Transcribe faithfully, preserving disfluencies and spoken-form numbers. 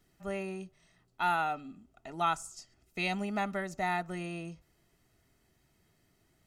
Um, I lost family members badly.